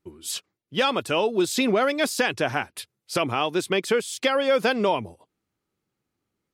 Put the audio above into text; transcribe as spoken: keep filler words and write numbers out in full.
Yamato was seen wearing a Santa hat. Somehow this makes her scarier than normal.